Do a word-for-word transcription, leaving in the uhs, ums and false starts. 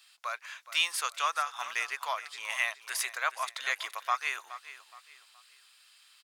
پر تین سو چودہ حملے ریکارڈ کیے ہیں۔ دوسری طرف آسٹریلیا کی وفاقی